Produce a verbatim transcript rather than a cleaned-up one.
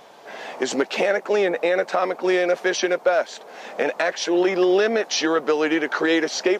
is mechanically and anatomically inefficient at best and actually limits your ability to create escape